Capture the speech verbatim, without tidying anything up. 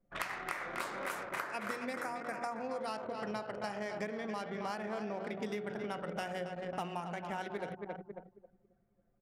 अब दिन में काम करता हूँ और रात को पढ़ना पड़ता है। घर में माँ बीमार है और नौकरी के लिए भटकना पड़ता है। अब माँ का ख्याल भी रख